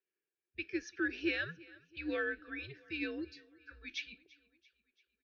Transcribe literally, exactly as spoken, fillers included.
Because for him you are a green field from which he